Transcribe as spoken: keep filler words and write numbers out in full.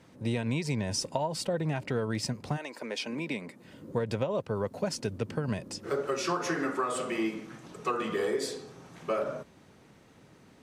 The uneasiness all starting after a recent planning commission meeting where a developer requested the permit. A, a short treatment for us would be thirty days, but